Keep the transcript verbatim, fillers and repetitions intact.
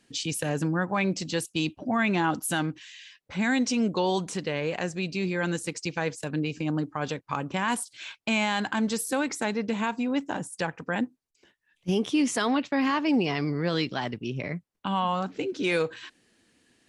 she says, and we're going to just be pouring out some parenting gold today, as we do here on the sixty-five seventy Family Project podcast. And I'm just so excited to have you with us, Doctor Bren. Thank you so much for having me. I'm really glad to be here. Oh, thank you.